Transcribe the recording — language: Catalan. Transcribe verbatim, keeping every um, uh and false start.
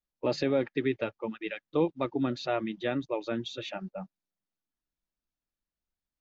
La seva activitat com a director va començar a mitjans dels anys seixanta.